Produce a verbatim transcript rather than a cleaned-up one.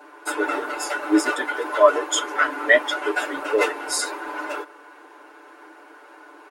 Swiftens visited the college and met the three poets.